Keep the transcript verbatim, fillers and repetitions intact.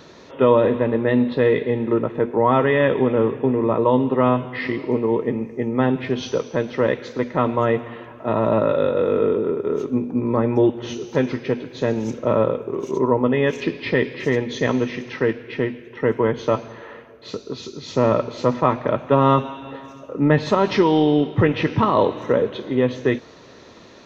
Două evenimente în luna februarie, unul, unul la Londra și unul în, în Manchester, pentru a explica mai, uh, mai mult pentru cetățeni uh, România ce, ce, ce înseamnă și tre, ce trebuie să, să, să, să facă. Dar mesajul principal, cred, este